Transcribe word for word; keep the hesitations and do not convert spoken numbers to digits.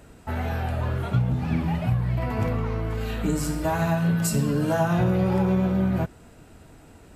Is not to love.